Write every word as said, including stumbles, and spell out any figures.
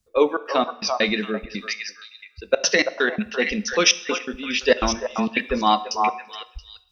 overcome these negative reviews. The best answer is they can push those reviews down and make them optimal.